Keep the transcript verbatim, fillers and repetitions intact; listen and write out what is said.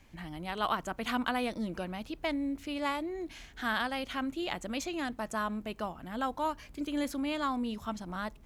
หางานยากเราอาจจะไปทำอะไรอย่างอื่นก่อนไหมที่เป็นฟรีแลนซ์หาอะไรทำที่อาจจะไม่ใช่งานประจำไปก่อนนะเราก็จริงๆเรซูเม่เรามีความสามารถ